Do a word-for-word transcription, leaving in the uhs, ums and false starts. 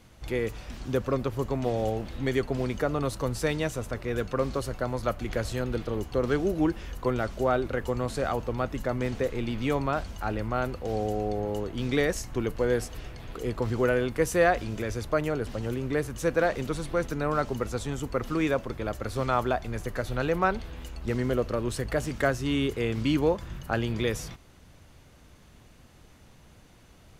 que de pronto fue como medio comunicándonos con señas hasta que de pronto sacamos la aplicación del traductor de Google, con la cual reconoce automáticamente el idioma alemán o inglés. Tú le puedes eh, configurar el que sea, inglés, español, español, inglés, etcétera. Entonces puedes tener una conversación súper fluida porque la persona habla, en este caso en alemán, y a mí me lo traduce casi casi en vivo al inglés.